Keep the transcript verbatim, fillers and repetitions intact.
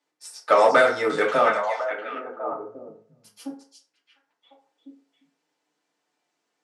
Có bao nhiêu đứa con?